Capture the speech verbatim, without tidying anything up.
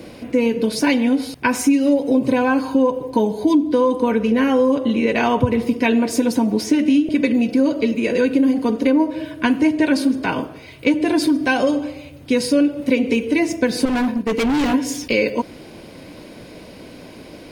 De dos años ha sido un trabajo conjunto, coordinado, liderado por el fiscal Marcelo Zambucetti, que permitió el día de hoy que nos encontremos ante este resultado. Este resultado que son treinta y tres personas detenidas, eh,